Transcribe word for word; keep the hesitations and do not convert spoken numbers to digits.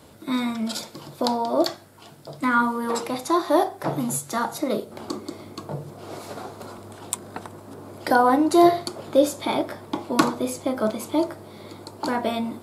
and four. Now we'll get our hook and start to loop. Go under this peg, or this peg, or this peg, grabbing